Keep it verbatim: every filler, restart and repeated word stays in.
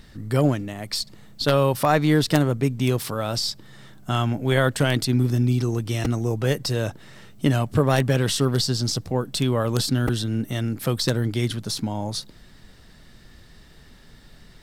going next. So five years, kind of a big deal for us. Um, we are trying to move the needle again a little bit to, you know, provide better services and support to our listeners and, and folks that are engaged with the smalls.